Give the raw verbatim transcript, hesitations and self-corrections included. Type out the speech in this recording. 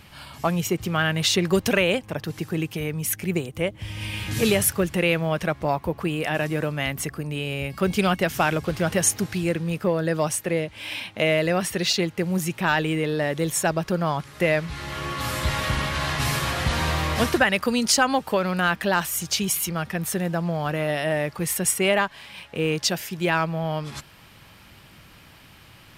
Ogni settimana ne scelgo tre tra tutti quelli che mi scrivete e li ascolteremo tra poco qui a Radio Romanze, quindi continuate a farlo, continuate a stupirmi con le vostre, eh, le vostre scelte musicali del, del sabato notte. Molto bene, cominciamo con una classicissima canzone d'amore eh, questa sera e ci affidiamo